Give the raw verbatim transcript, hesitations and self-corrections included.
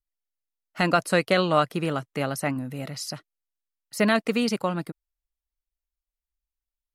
Hän katsoi kelloa kivilattialla sängyn vieressä. Se näytti viisi kolmekymmentä.